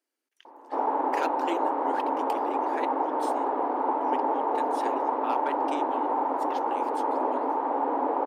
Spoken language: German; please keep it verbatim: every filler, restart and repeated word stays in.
Katrin möchte die Gelegenheit nutzen, um mit potenziellen Arbeitgebern ins Gespräch zu kommen.